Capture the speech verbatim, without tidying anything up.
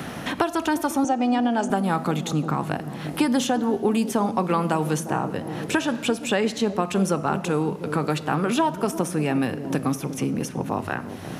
Bardzo często są zamieniane na zdania okolicznikowe. Kiedy szedł ulicą, oglądał wystawy. Przeszedł przez przejście, po czym zobaczył kogoś tam. Rzadko stosujemy te konstrukcje imię słowowe.